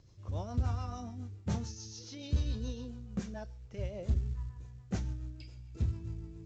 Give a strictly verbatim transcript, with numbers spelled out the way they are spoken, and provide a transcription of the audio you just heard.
この年になって